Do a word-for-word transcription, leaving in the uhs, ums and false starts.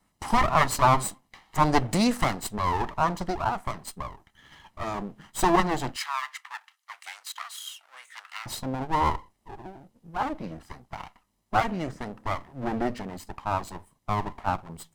put ourselves from the defense mode onto the offense mode. Um, so when there's a charge put against us, we can ask someone, well, why do you think that? Why do you think that religion is the cause of all the problems